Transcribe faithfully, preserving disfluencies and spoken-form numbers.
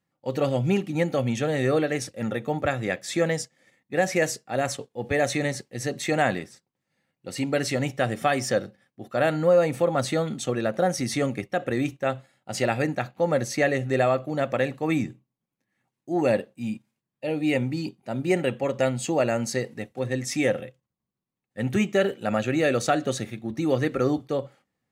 otros dos mil quinientos millones de dólares en recompras de acciones gracias a las operaciones excepcionales. Los inversionistas de Pfizer buscarán nueva información sobre la transición que está prevista hacia las ventas comerciales de la vacuna para el COVID. Uber y Airbnb también reportan su balance después del cierre. En Twitter, la mayoría de los altos ejecutivos de producto